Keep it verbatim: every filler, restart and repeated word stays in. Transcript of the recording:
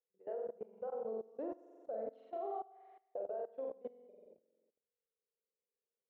Biraz ciddi anlatılıyor sanki ama ya ben çok bir